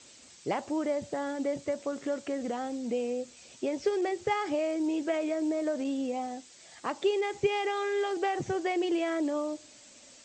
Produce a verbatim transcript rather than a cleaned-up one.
la pureza de este folclor que es grande, y en sus mensajes mil bellas melodías. Aquí nacieron los versos de Emiliano,